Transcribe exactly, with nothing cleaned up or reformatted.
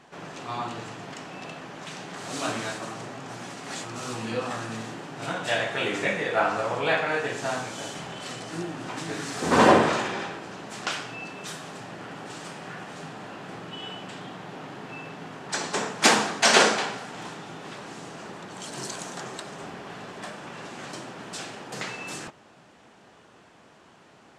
아, 네. 많이 갔다. 저는 내가 하는. 아, 야, kelihatan dia rangga oleh karena desa kita.